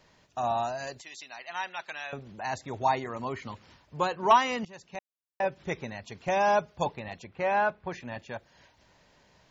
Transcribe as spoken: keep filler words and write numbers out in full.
uh, Tuesday night. And I'm not going to ask you why you're emotional. But Ryan just kept picking at you, kept poking at you, kept pushing at you.